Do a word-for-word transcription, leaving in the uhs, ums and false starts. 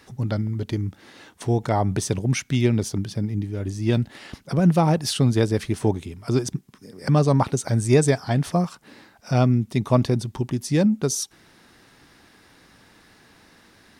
und dann mit dem Vorgaben ein bisschen rumspielen, das so ein bisschen individualisieren. Aber in Wahrheit ist schon sehr, sehr viel vorgegeben. Also ist, Amazon macht es einen sehr, sehr einfach, ähm, den Content zu publizieren. Das